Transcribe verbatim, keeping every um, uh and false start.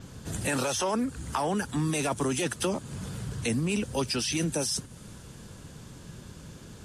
en razón a un megaproyecto en mil ochocientas